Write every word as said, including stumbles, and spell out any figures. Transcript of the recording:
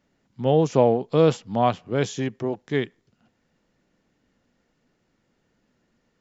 Most of us must reciprocate.